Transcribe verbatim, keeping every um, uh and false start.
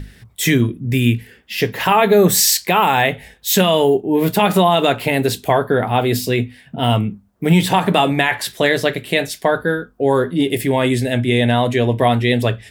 to the Chicago Sky. So we've talked a lot about Candace Parker, obviously. Um, when you talk about max players like a Candace Parker, or if you want to use an N B A analogy, a LeBron James, like